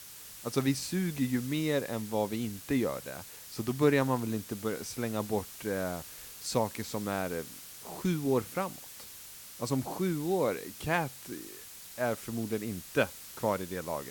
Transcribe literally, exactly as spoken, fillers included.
Alltså vi suger ju mer än vad vi inte gör det. Så då börjar man väl inte börja slänga bort eh, saker som är eh, sju år framåt. Alltså om sju år, Cat är förmodligen inte kvar i det laget.